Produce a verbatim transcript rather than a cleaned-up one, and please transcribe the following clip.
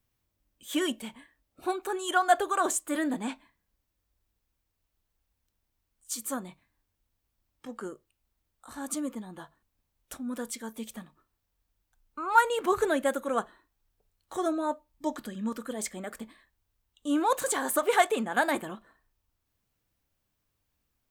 ヒューイって本当にいろんなところを知ってるんだね。実はね、僕、初めてなんだ。友達ができたの。前に僕のいたところは、子供は僕と妹くらいしかいなくて、妹じゃ遊び相手にならないだろ。